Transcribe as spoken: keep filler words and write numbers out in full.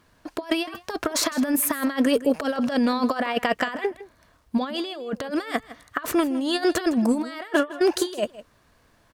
पर्याप्त प्रसाधन सामग्री उपलब्ध नगराएका कारण मैले होटलमा आफ्नो नियन्त्रण गुमाएर रन्किएँ।